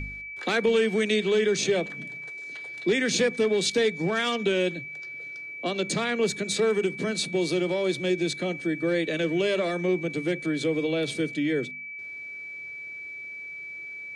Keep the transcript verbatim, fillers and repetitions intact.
I believe we need leadership. Leadership that will stay grounded on the timeless conservative principles that have always made this country great and have led our movement to victories over the last fifty years.